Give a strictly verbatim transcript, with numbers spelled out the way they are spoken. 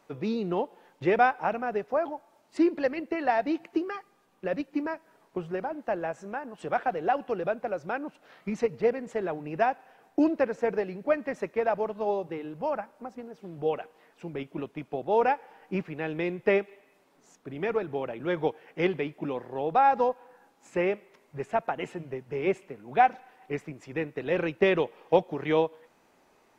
vino, lleva arma de fuego. Simplemente la víctima, la víctima pues levanta las manos, se baja del auto, levanta las manos y dice, llévense la unidad. Un tercer delincuente se queda a bordo del Bora, más bien es un Bora, es un vehículo tipo Bora, y finalmente, primero el Bora y luego el vehículo robado se desaparecen de, de este lugar. Este incidente, le reitero, ocurrió